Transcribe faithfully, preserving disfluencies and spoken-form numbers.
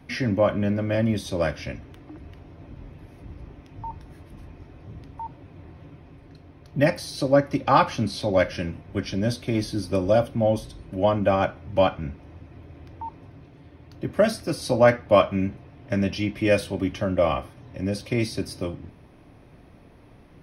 button in the menu selection. Next, select the Options selection, which in this case is the leftmost one dot button. Depress the Select button and the G P S will be turned off. In this case, it's the